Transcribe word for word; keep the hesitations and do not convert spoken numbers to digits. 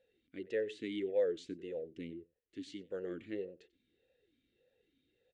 I dare say you are, said the old dame, to see Bernard hanged.